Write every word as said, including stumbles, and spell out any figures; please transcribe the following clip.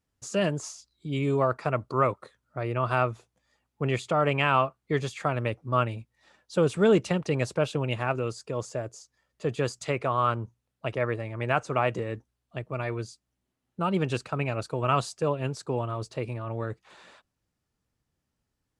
sense, you are kind of broke, right? You don't have, when you're starting out, you're just trying to make money. So it's really tempting, especially when you have those skill sets, to just take on like everything. I mean, that's what I did. Like when I was not even just coming out of school, when I was still in school and I was taking on work.